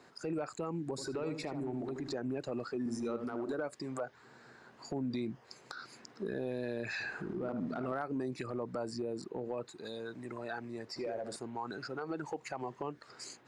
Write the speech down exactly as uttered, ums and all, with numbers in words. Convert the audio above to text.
خیلی وقتا هم با صدای کمی اون موقع که جمعیت حالا خیلی زیاد نبوده رفتیم و خوندیم و علیرغم اینکه حالا بعضی از اوقات نیروهای امنیتی عربستان مانع شدن، ولی خب کماکان